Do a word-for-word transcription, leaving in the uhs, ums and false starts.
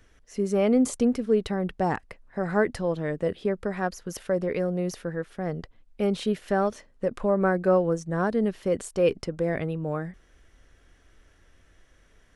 Suzanne instinctively turned back. Her heart told her that here perhaps was further ill news for her friend, and she felt that poor Margot was not in a fit state to bear any more.